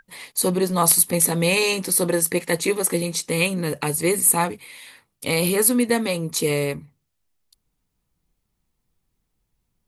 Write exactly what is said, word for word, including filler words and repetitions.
sobre os nossos pensamentos, sobre as expectativas que a gente tem, né, às vezes, sabe? É, resumidamente, é